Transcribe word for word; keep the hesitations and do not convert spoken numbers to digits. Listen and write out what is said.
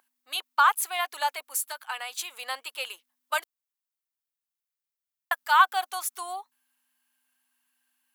मी पाच वेळा तुला ते पुस्तक आणायची विनंती केली, पण का करतोस तू?